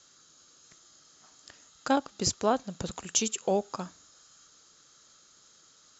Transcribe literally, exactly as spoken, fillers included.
как бесплатно подключить окко